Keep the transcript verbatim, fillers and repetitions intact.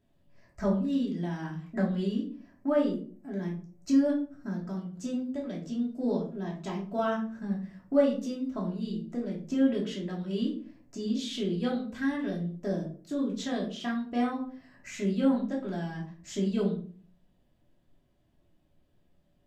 Thống y là đồng ý, wei là chưa, còn jin tức là jin của là trải qua. Wei jin thống y tức là chưa được sự đồng ý. Chỉ sử dụng tha人的注册商标. Sử dụng tức là sử dụng.